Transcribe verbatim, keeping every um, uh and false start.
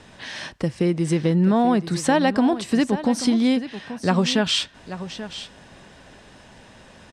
Tu as fait des événements et tout ça. Là, comment tu faisais pour concilier la recherche, la recherche